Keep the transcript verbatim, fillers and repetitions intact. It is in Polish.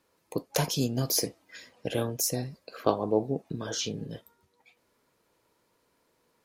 "Po takiej nocy ręce, chwała Bogu, masz zimne."